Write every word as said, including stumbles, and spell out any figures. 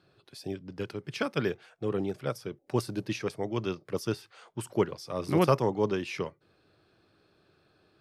То есть они до этого печатали на уровне инфляции. После две тысячи восьмого года этот процесс ускорился, а с две тысячи двадцатого ну, вот... года еще.